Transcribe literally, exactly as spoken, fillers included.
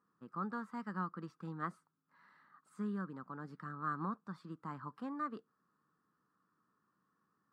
近藤沙耶香がお送りしています。水曜日のこの時間はもっと知りたい保険ナビ。